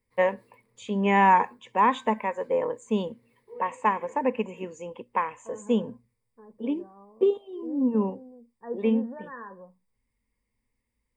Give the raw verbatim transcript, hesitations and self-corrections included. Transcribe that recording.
tinha debaixo da casa dela, assim, passava, sabe aquele riozinho que passa, assim? Aham. Ai, que legal. Limpinho, Hum, aí você mergulhou limpinho. na água.